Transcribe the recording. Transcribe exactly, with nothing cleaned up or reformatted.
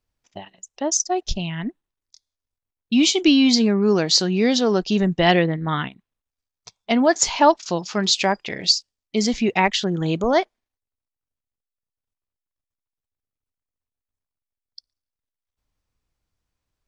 that as best I can. You should be using a ruler, so yours will look even better than mine. And what's helpful for instructors is if you actually label it.